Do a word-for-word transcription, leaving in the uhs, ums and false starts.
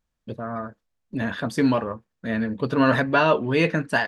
بتاع يعني خمسين مرة، يعني من كتر ما أنا بحبها. وهي كانت ساع-